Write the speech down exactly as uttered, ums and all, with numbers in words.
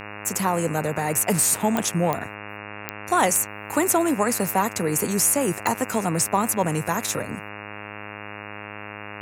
Italian leather bags, and so much more. Plus, Quince only works with factories that use safe, ethical, and responsible manufacturing.